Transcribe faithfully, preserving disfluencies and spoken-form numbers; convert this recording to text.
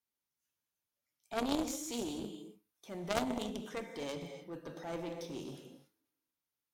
Any C can then be decrypted with the private key.